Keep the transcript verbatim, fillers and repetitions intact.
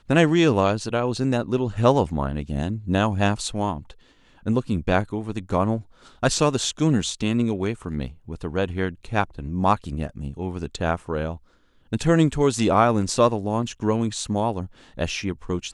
Then I realized that I was in that little hell of mine again, now half swamped. And looking back over the gunwale, I saw the schooner standing away from me, with the red-haired captain mocking at me over the taffrail, and turning towards the island saw the launch growing smaller as she approached